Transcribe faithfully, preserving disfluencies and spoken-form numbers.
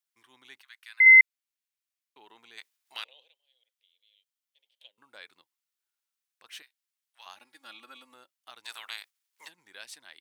റൂമിലേക്ക് വെക്കാൻ ഷോറൂമിലെ മനോഹരമായ ഒരു ടിവിയിൽ എനിക്ക് കണ്ണുണ്ടായിരുന്നു. പക്ഷേ വാറണ്ടി നല്ലതല്ലെന്ന് അറിഞ്ഞതോടെ ഞാൻ നിരാശനായി.